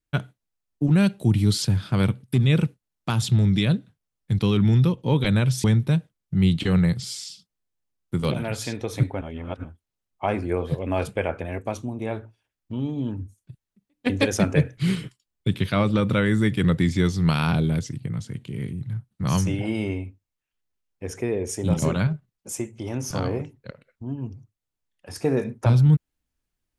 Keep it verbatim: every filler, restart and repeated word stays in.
Ah, una curiosa, a ver, tener paz mundial en todo el mundo o ganar cincuenta millones de Ganar dólares. ciento cincuenta millones. No. Ay, Dios. Oh, no, espera, tener paz mundial. Mm, qué interesante. Te quejabas la otra vez de que noticias malas y que no sé qué. Y no, no, hombre. Sí, es que sí lo Y sí, ahora, sí pienso, ahora, ¿eh? Mm, es que de- paz tam- mundial.